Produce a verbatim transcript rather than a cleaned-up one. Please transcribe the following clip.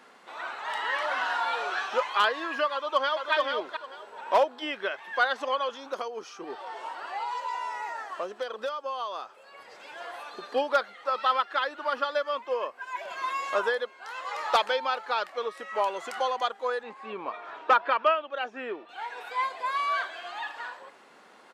Aí o jogador do Real caiu. Olha o Giga, que parece o Ronaldinho Gaúcho. Mas perdeu a bola. O Pulga estava caído, mas já levantou. Mas ele tá bem marcado pelo Cipolla. O Cipolla marcou ele em cima. Tá acabando o Brasil.